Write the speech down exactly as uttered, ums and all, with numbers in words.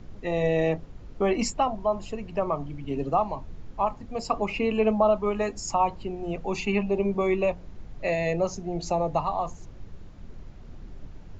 e, böyle İstanbul'dan dışarı gidemem gibi gelirdi ama artık mesela o şehirlerin bana böyle sakinliği, o şehirlerin böyle e, nasıl diyeyim sana daha az